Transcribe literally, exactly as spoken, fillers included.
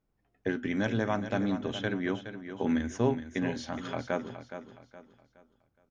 El primer levantamiento serbio comenzó en el Sanjacado.